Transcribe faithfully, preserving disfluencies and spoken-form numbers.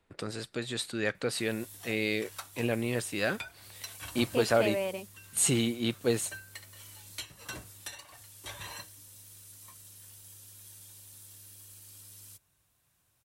Entonces pues yo estudié actuación eh, en la universidad y Qué pues ahorita, chévere. sí, y pues